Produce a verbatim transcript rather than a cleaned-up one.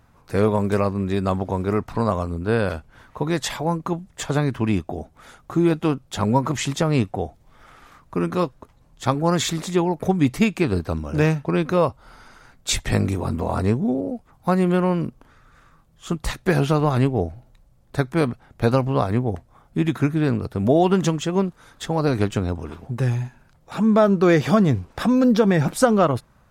대외 관계라든지 남북 관계를 풀어나갔는데 거기에 차관급 차장이 둘이 있고 그 위에 또 장관급 실장이 있고 그러니까 장관은 실질적으로 그 밑에 있게 됐단 말이에요. 네. 그러니까 집행기관도 아니고 아니면은 무슨 택배 회사도 아니고 택배 배달부도 아니고 일이 그렇게 되는 것 같아요. 모든 정책은 청와대가 결정해버리고. 네. 한반도의 현인, 판문점의 협상가로